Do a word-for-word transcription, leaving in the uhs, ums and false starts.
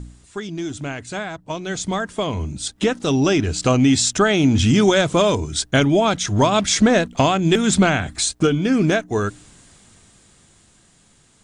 Free Newsmax app on their smartphones. Get the latest on these strange U F Os and watch Rob Schmitt on Newsmax, the new network